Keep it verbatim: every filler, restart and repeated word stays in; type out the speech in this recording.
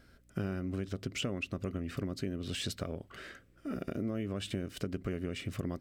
Mówię, to ty przełącz na program informacyjny, bo coś się stało. No i właśnie wtedy pojawiła się informacja,